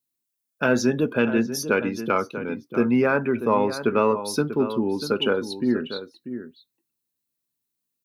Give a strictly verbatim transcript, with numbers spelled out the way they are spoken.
As independent as studies independent document, studies the Neanderthals, Neanderthals developed simple tools such as spears. Such as spears.